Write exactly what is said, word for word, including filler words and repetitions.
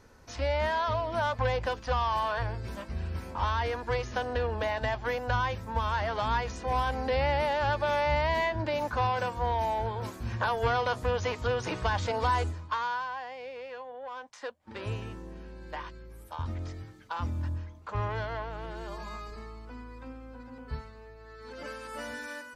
Till the break of dawn, I embrace a new man every night. My life's one never-ending carnival, a world of boozy, floozy, flashing light. I want to be that fucked up girl.